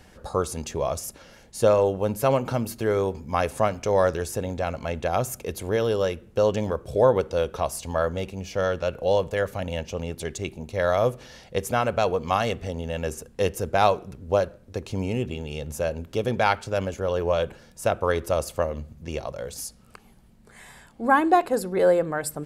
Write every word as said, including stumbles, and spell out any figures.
person to us. So when someone comes through my front door, they're sitting down at my desk, it's really like building rapport with the customer, making sure that all of their financial needs are taken care of. It's not about what my opinion is, it's about what the community needs, and giving back to them is really what separates us from the others. Rhinebeck has really immersed